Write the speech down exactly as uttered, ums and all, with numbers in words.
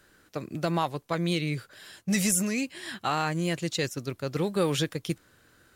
Там дома вот по мере их новизны, они отличаются друг от друга, уже какие-то